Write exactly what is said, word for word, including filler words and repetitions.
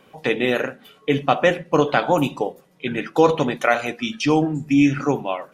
tener el papel protagónico en el cortometraje de John D. Rumor.